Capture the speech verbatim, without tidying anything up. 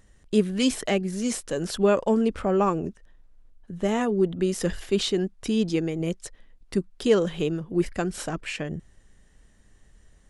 If this existence were only prolonged, there would be sufficient tedium in it to kill him with consumption.